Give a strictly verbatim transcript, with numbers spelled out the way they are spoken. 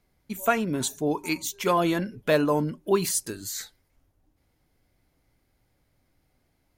Famous for its giant Bellon oysters.